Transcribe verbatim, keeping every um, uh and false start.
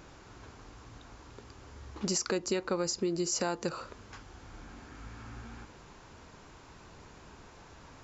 дискотека восьмидесятых